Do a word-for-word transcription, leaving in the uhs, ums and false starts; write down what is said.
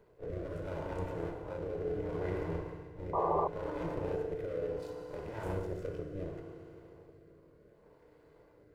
Because, again, this is such a, you know,